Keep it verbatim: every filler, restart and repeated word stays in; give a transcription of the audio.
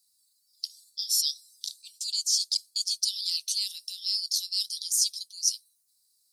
Enfin, une politique éditoriale claire apparaît au travers des récits proposés.